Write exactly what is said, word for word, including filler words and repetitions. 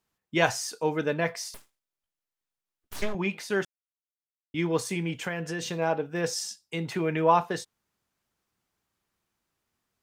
yes, over the next two weeks or so, you will see me transition out of this into a new office.